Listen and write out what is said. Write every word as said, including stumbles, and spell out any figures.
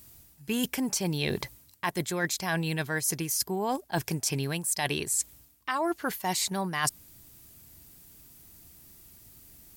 Be continued at the Georgetown University School of Continuing Studies. Our professional master